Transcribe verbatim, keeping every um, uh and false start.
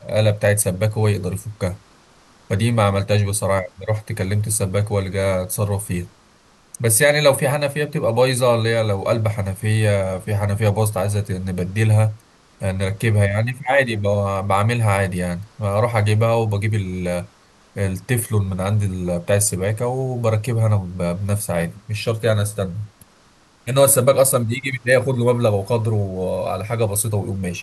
الآلة بتاعت سباك هو يقدر يفكها. فدي ما عملتهاش بصراحة يعني، رحت كلمت السباك هو اللي جه اتصرف فيها. بس يعني لو في حنفية بتبقى بايظة، اللي هي لو قلب حنفية في حنفية باظت عايزة نبدلها، آه، نركبها يعني، فعادي ب- بعملها عادي يعني، بروح أجيبها وبجيب ال- التeflon من عند ال- بتاع السباكة وبركبها أنا ب- بنفسي عادي، مش شرط يعني أستنى. إن هو السباك أصلا بيجي بتلاقيه ياخد له مبلغ وقدره على حاجة بسيطة ويقوم ماشي.